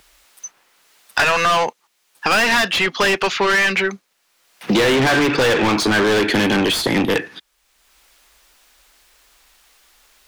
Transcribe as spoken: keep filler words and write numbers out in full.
I don't know. Have I had you play it before, Andrew? Yeah, you had me play it once and I really couldn't understand it.